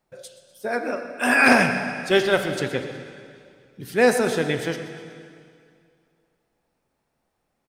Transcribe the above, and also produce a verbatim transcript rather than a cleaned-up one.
בסדר, ששת אלפים שקל. לפני עשר שנים, שש...